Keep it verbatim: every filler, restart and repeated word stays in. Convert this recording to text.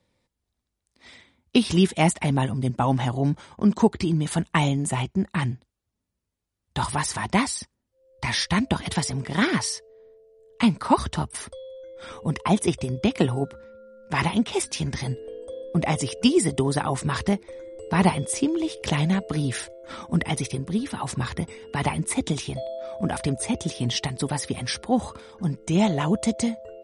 Ich lief erst einmal um den Baum herum und guckte ihn mir von allen Seiten an. Doch was war das? Da stand doch etwas im Gras. Ein Kochtopf. Und als ich den Deckel hob, war da ein Kästchen drin. Und als ich diese Dose aufmachte, war da ein ziemlich kleiner Brief. Und als ich den Brief aufmachte, war da ein Zettelchen. Und auf dem Zettelchen stand sowas wie ein Spruch. Und der lautete: